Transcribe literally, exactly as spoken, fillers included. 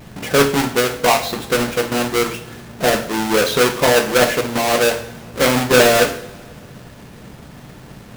Turkey both bought substantial numbers of the uh, so-called Russian model, and uh,